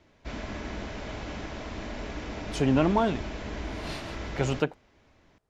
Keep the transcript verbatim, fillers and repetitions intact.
Що, ненормальний? Кажу, так